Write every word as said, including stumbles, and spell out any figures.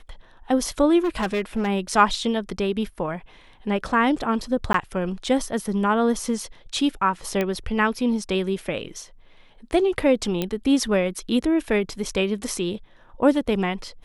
I was fully recovered from my exhaustion of the day before, and I climbed onto the platform just as the Nautilus's chief officer was pronouncing his daily phrase. It then occurred to me that these words either referred to the state of the sea, or that they meant,